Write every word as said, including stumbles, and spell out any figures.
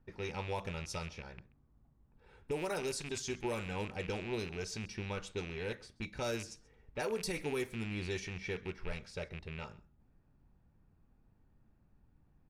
I'm walking on sunshine. Though when I listen to Superunknown, I don't really listen too much to the lyrics because that would take away from the musicianship, which ranks second to none.